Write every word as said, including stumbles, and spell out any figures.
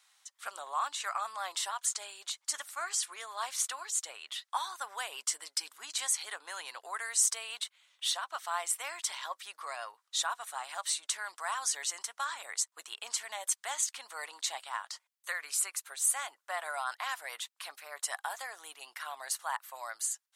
From the launch your online shop stage to the first real-life store stage, all the way to the did we just hit a million orders stage, Shopify's there to help you grow. Shopify helps you turn browsers into buyers with the internet's best converting checkout. thirty-six percent better on average compared to other leading commerce platforms.